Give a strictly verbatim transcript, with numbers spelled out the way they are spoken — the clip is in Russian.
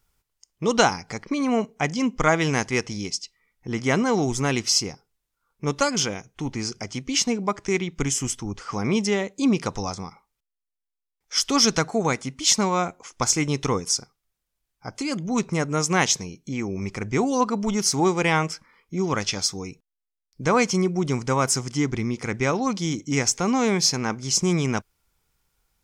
Ну да, как минимум один правильный ответ есть. Легионеллу узнали все. Но также тут из атипичных бактерий присутствуют хламидия и микоплазма. Что же такого атипичного в последней троице? Ответ будет неоднозначный, и у микробиолога будет свой вариант, и у врача свой. Давайте не будем вдаваться в дебри микробиологии и остановимся на объяснении на